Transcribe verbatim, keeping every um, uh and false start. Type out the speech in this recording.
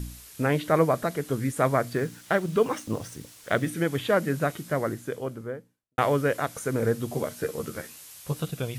Na instaloval takéto vysavače aj v domácnosti, aby sme všade zachytávali C O dva, naozaj ak chceme redukovať C O dva. V podstate ten